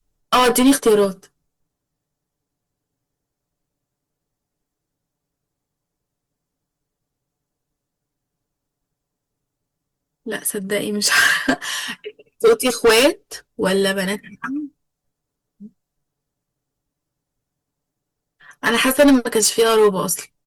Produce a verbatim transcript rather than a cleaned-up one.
اه اديني اختيارات. لا صدقي مش صوتي اخوات ولا بنات عم؟ انا حاسه ان ما كانش فيها ربع اصلا.